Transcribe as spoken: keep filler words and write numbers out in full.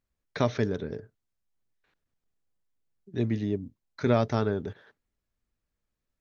kafeleri, ne bileyim, kıraathanede.